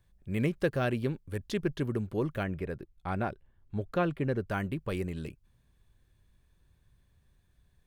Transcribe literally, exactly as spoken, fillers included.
நினைத்த காரியம் வெற்றி பெற்றுவிடும் போல் காண்கிறது ஆனால் முக்கால் கிணறு தாண்டி பயனில்லை.